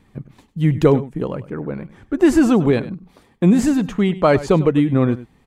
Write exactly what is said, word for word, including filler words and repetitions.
You don't feel like you're winning. But this is a win. And this is a tweet by somebody known as